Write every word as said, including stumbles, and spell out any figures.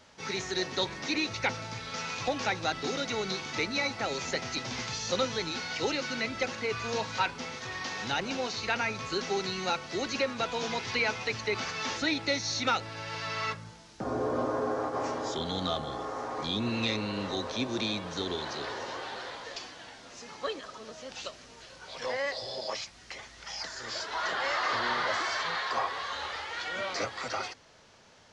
お送りするドッキリ企画。今回は道路上にベニヤ板を設置、その上に強力粘着テープを貼る。何も知らない通行人は工事現場と思ってやってきてくっついてしまう。その名も人間ゴキブリゾロゾロ。すごいなこのセット。これをこうして外して、うわ、そうか。見てください。